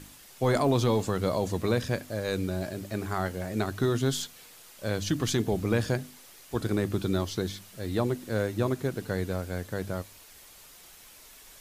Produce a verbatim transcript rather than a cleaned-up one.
hoor je alles over, uh, over beleggen en, uh, en, en, haar, uh, en haar cursus. Uh, super simpel beleggen. porterenee punt n l slash Janneke. Daar kan je daar, uh, kan je daar